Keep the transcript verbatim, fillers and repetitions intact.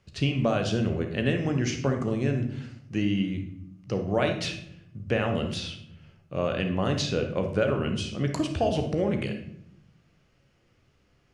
The team buys into it. And then when you're sprinkling in the, the right balance uh, and mindset of veterans, I mean, Chris Paul's a born again.